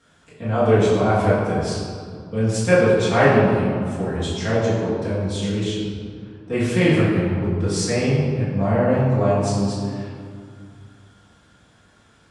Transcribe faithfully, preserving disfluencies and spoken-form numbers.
and others laugh at this. But instead of chiding him for his tragical demonstration, they favor him with the same admiring glances